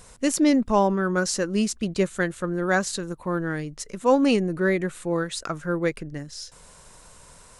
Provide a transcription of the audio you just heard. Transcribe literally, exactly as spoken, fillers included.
This Min Palmer must at least be different from the rest of the Corneroids, if only in the greater force of her wickedness.